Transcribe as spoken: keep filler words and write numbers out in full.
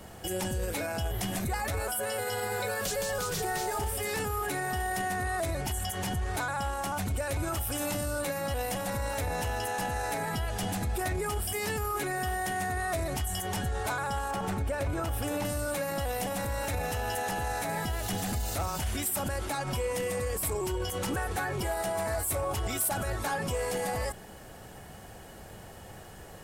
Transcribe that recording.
Yeah. Can you feel it? Can you feel it? Ah, can you feel it? Can you feel it? Ah, can you feel it? Ah, it's a metal case, oh, metal case, oh, it's a metal case.